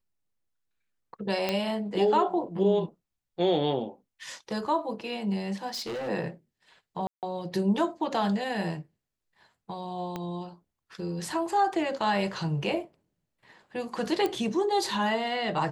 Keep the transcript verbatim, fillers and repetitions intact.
그래, 내가 뭐, 보, 음, 뭐, 어, 어, 내가 보기에는 사실, 어, 능력보다는, 어, 그 상사들과의 관계? 그리고 그들의 기분을 잘